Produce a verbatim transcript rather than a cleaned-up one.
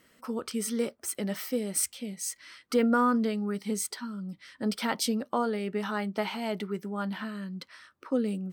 caught his lips in a fierce kiss, demanding with his tongue, and catching Ollie behind the head with one hand, pulling